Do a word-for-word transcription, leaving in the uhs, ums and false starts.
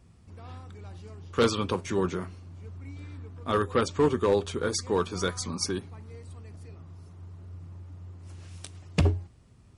President of Georgia, I request protocol to escort His Excellency.